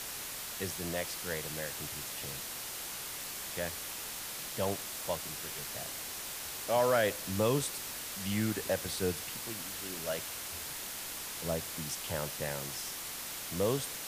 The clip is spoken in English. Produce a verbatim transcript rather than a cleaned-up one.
is the next great American pizza chain. Okay? Don't fucking forget that. All right, most viewed episodes. People usually like like these countdowns. Most